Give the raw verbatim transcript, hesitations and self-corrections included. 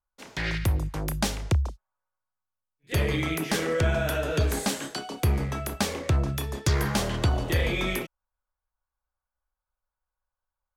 Dangerous.